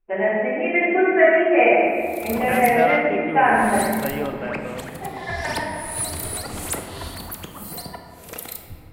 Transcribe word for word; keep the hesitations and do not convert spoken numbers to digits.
गलत नहीं, बिल्कुल सही है। इंटरफेरेंस इसका आंसर सही होता है।